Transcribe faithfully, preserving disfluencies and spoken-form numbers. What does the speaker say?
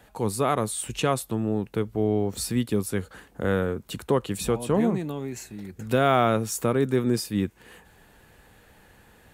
Зараз в сучасному, типу, в світі оцих е, тік-токів, все цього. Дивний новий світ. Да, старий дивний світ.